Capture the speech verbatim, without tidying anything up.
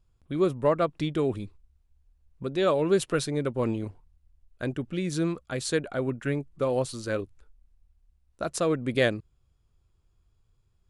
We was brought up teetotal, but they are always pressing it upon you. And to please him, I said I would drink the horse's health. That's how it began.